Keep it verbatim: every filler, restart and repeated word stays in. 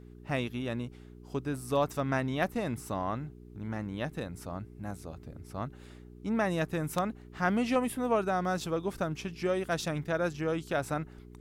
حقیقی یعنی خود ذات و منیت انسان، یعنی منیت انسان نه ذات انسان، این منیت انسان همه جا میتونه وارد عمل شه و گفتم چه جایی قشنگتر از جایی که اصلا